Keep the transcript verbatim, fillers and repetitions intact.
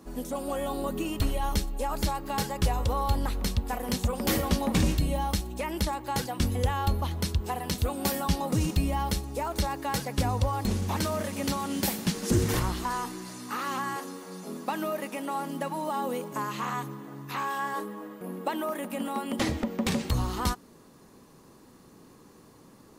Ntrong long gidia, ya saka za gavona, karan strong long video, yan saka jam lava, karan strong long video, ya saka za gavona, panorgenon, aha, aha, panorgenon da buawe, aha, aha, panorgenon, aha.